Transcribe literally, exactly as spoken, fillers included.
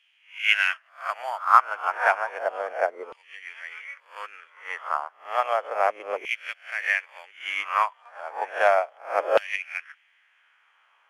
นี่นะมอบอัพหลังจากนั้นจะดำเนินการอยู่ในต้นเมษายนงานวัฒนบินมาอีกกับชายแดนของจีนเนาะผมจะ